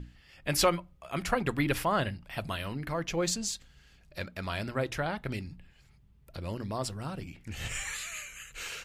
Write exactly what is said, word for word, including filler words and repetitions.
And so I'm I'm trying to redefine and have my own car choices. Am, am I on the right track? I mean, I own a Maserati.